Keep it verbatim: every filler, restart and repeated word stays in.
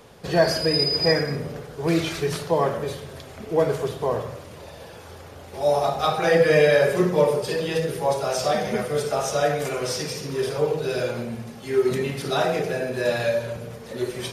Just they can reach this sport, this wonderful sport. Oh, I played uh, football for ten years before I started cycling. I first started cycling when I was sixteen years old. Um, you you need to like it, and, uh, and if you